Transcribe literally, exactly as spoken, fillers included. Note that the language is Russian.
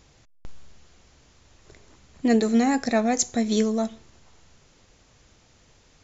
надувная кровать повилло